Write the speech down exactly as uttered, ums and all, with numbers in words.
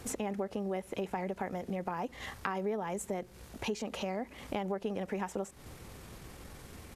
And working with a fire department nearby, I realized that patient care and working in a pre-hospital